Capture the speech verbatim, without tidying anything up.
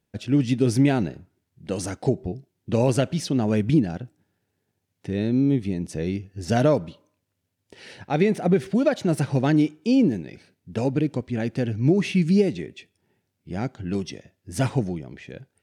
ludzi do zmiany, do zakupu, do zapisu na webinar, tym więcej zarobi. A więc, aby wpływać na zachowanie innych, dobry copywriter musi wiedzieć, jak ludzie zachowują się